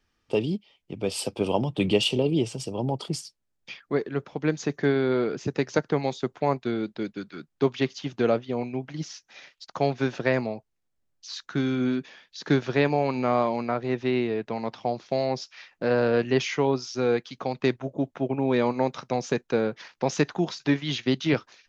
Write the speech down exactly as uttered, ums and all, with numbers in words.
ta vie, et ben, ça peut vraiment te gâcher la vie. Et ça, c'est vraiment triste. Ouais, le problème, c'est que c'est exactement ce point de, de, de- de- d'objectif de la vie. On oublie ce ce qu'on veut vraiment, ce que, ce que vraiment on a, on a rêvé dans notre enfance, euh, les choses euh, qui comptaient beaucoup pour nous et on entre dans cette, euh, dans cette course de vie, je vais dire.